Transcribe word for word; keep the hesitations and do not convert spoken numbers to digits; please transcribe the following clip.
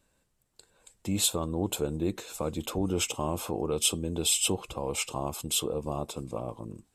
Dies war notwendig, weil die Todesstrafe oder zumindest Zuchthausstrafen zu erwarten waren.